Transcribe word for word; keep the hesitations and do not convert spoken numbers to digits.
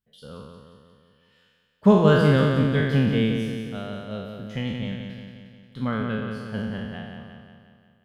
So, quote was, you know, in thirteen days uh, of the training camp, DeMario Douglas hasn't had that.